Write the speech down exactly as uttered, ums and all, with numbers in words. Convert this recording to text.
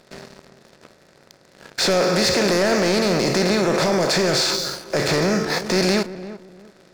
Så vi skal lære meningen i det liv, der kommer til os at kende. Det liv,